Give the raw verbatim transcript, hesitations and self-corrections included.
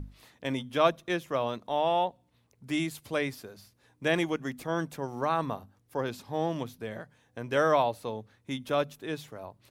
and he judged Israel in all these places. Then he would return to Ramah, for his home was there, and there also he judged Israel.